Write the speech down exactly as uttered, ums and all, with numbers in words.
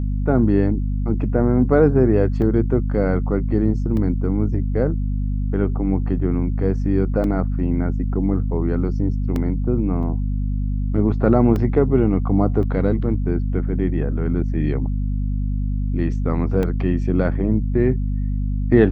También, aunque también me parecería chévere tocar cualquier instrumento musical, pero como que yo nunca he sido tan afín, así como el hobby a los instrumentos, no. Me gusta la música, pero no como a tocar algo, entonces preferiría lo de los idiomas. Listo, vamos a ver qué dice la gente. Sí, el